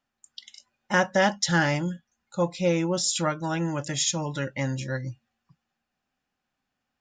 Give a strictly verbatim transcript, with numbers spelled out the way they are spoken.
At that time, Koike was struggling with a shoulder injury.